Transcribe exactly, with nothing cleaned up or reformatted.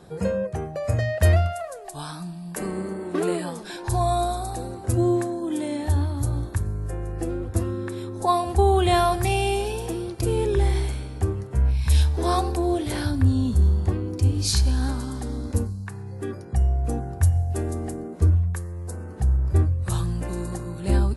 忘不了，忘不了，忘不了你的泪，忘不了你的笑。忘不了